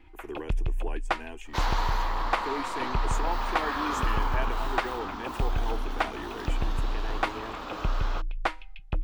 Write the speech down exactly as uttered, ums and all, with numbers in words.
for the rest of the flights, and now she's facing assault charges and had to undergo a mental health evaluation.